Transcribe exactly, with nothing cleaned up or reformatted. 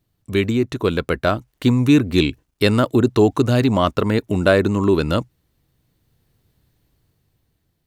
വെടിയേറ്റ് കൊല്ലപ്പെട്ട കിംവീർ ഗിൽ എന്ന ഒരു തോക്കുധാരി മാത്രമേ ഉണ്ടായിരുന്നുള്ളൂവെന്ന്